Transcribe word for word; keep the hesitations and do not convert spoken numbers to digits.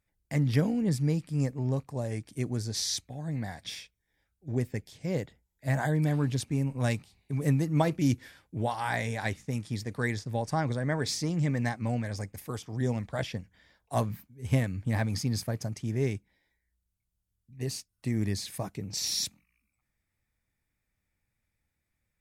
And Joan is making it look like it was a sparring match with a kid. And I remember just being like, and it might be why I think he's the greatest of all time, because I remember seeing him in that moment as like the first real impression of him, you know, having seen his fights on T V. This dude is fucking